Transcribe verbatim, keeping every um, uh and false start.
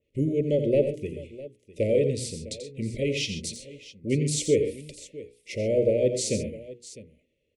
Who would not love thee? Thou innocent, impatient, wind-swift, child-eyed sinner.